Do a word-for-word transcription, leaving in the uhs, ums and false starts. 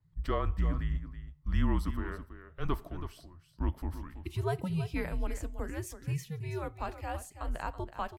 John Dealey, Lee Roosevelt, and of course, Brooke for free. If you like what you hear and want to support us, please review our podcast on the Apple Podcast